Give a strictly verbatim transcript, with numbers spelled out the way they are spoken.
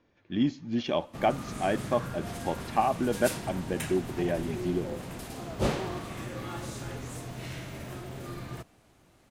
ließen sich auch ganz einfach als portable Webanwendung realisieren.